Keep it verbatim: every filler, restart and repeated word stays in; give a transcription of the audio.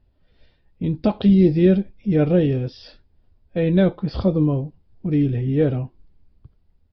Inṭeq Yidir, yerra-as: Ayen akk i txedmeḍ ur yelhi ara.